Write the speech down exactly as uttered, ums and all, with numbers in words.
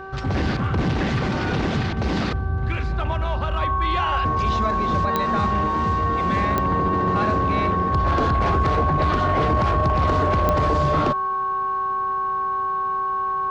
Krishna Manohar I P S. ईश्वर की शपथ लेता हूँ कि मैं भारत के